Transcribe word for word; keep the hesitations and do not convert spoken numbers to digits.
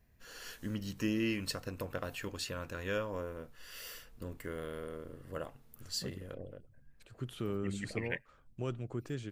humidité, une certaine température aussi à l'intérieur. euh, donc euh, voilà, c'est Ok. euh, Écoute, euh, du, du savoir, projet. moi de mon côté, j'ai